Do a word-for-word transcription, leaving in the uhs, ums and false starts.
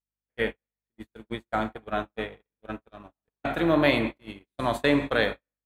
che si distribuisca anche durante, durante la notte. Altri momenti sono sempre